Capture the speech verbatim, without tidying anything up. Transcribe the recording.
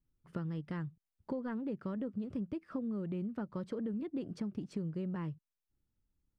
và ngày càng cố gắng để có được những thành tích không ngờ đến và có chỗ đứng nhất định trong thị trường game bài.